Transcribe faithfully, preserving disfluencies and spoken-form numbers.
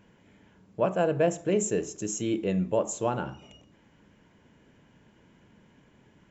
What are the best places to see in Botswana?